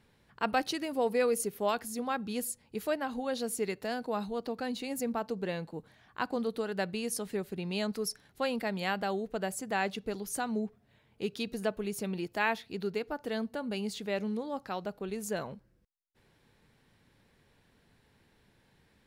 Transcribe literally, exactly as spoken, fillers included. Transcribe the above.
A batida envolveu esse Fox e uma Bis e foi na rua Jaciretã com a rua Tocantins, em Pato Branco. A condutora da Bis sofreu ferimentos, foi encaminhada à U P A da cidade pelo SAMU. Equipes da Polícia Militar e do DEPATRAN também estiveram no local da colisão.